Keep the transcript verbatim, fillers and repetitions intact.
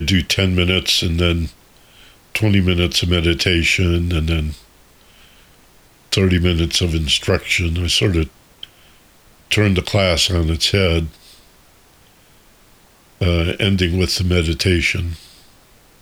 do ten minutes and then twenty minutes of meditation and then thirty minutes of instruction. I sort of turned the class on its head, uh, ending with the meditation.